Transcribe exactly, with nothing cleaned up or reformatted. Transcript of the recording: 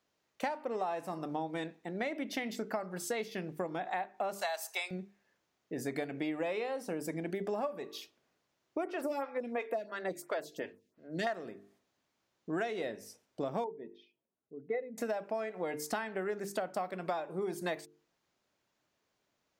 capitalize on the moment and maybe change the conversation from us asking, is it going to be Reyes or is it going to be Blachowicz? Which is why I'm going to make that my next question. Natalie, Reyes, Blachowicz. We're getting to that point where it's time to really start talking about who is next.